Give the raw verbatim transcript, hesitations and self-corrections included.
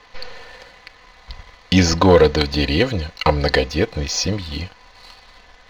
Из города в деревню о многодетной семьи.